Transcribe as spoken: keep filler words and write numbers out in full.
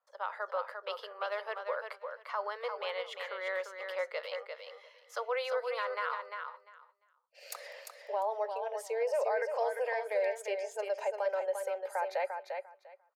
about her book, her Making Motherhood Work, work How Women How Manage Careers, careers and Caregiving. caregiving. So what are you so working, are you on, working now? on now? Well, I'm working well, on a series of articles, articles that are in various stages of the pipeline on this same project. project.